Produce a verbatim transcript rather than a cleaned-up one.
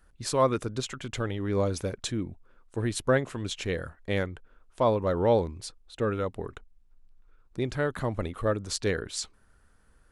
He saw that the district attorney realized that too, for he sprang from his chair and, followed by Rollins, started upward. The entire company crowded the stairs.